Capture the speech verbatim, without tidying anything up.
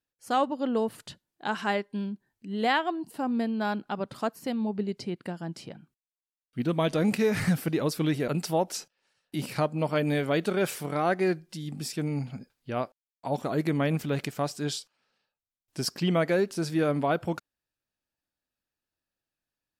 saubere Luft erhalten, Lärm vermindern, aber trotzdem Mobilität garantieren. Wieder mal danke für die ausführliche Antwort. Ich habe noch eine weitere Frage, die ein bisschen, ja, auch allgemein vielleicht gefasst ist. Das Klimageld, das wir im Wahlprogramm